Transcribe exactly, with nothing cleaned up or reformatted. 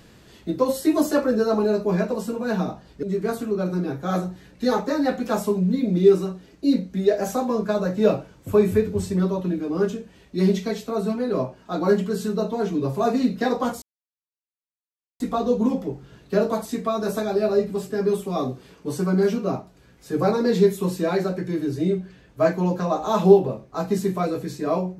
Então, se você aprender da maneira correta, você não vai errar. Em diversos lugares da minha casa, tem até a minha aplicação de mesa, em pia. Essa bancada aqui, ó, foi feita com cimento autonivelante e a gente quer te trazer o melhor. Agora a gente precisa da tua ajuda. Flávio, quero participar do grupo, quero participar dessa galera aí que você tem abençoado. Você vai me ajudar. Você vai nas minhas redes sociais, app Vizinho, vai colocar lá, arroba, aqui se faz oficial,